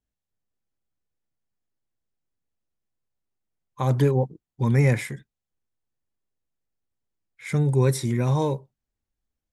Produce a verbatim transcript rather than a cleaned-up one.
啊，对，我我们也是升国旗，然后